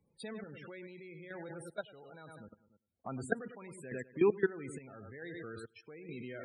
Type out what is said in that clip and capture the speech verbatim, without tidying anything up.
Tim from Shui Media here with a special announcement. On December twenty-sixth, we'll be releasing our very first Shui Media